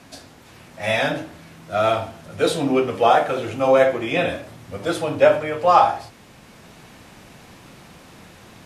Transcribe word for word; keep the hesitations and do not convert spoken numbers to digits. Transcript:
And uh, this one wouldn't apply because there's no equity in it. But this one definitely applies.